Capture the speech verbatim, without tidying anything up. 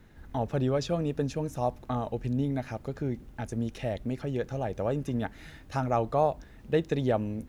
อ๋อพอดีว่าช่วงนี้เป็นช่วงซอฟต์โอเพนนิ่งนะครับก็คืออาจจะมีแขกไม่ค่อยเยอะเท่าไหร่แต่ว่าจริงๆเนี่ยทางเราก็ได้เตรียม